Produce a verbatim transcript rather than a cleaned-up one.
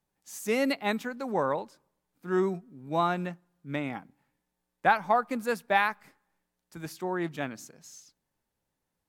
Sin entered the world through one man. That harkens us back to the story of Genesis.